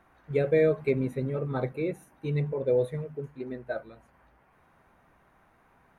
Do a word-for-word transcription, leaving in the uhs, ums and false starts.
Ya veo que mi señor Marqués tiene por devoción cumplimentarlas.